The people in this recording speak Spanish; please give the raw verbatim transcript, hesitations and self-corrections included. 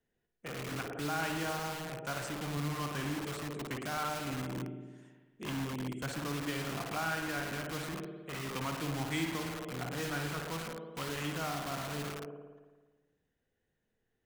en la playa, estar así como en un hotelito así tropical y, y casi todo el día ir a la playa y algo así, eh, tomarte un mojito en la arena y esas cosas, puedes ir a Paradise.